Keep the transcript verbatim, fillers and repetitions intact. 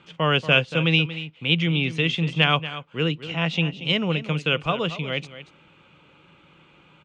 As far as uh, so many major musicians now really cashing in when it comes to their publishing rights.